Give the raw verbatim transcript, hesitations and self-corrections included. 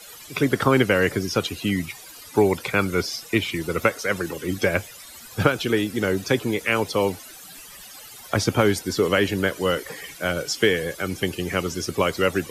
the kind of area, because it's such a huge, broad canvas issue that affects everybody, death, actually, you know, taking it out of, I suppose, the sort of Asian network uh, sphere and thinking, how does this apply to everybody?